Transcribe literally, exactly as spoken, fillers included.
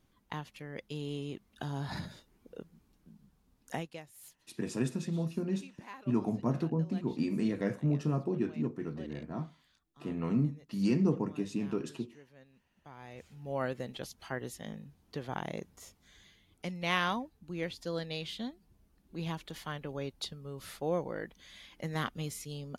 after a, uh, I guess, expresar estas emociones she y lo battles in comparto uh, contigo. Y election me y agradezco season, I mucho el guess is one apoyo, way to tío, pero de put it. verdad que Um, no and it entiendo seems por qué one siento. now Es is que driven by more than just partisan divides. And now we are still a nation. We have to find a way to move forward. And that may seem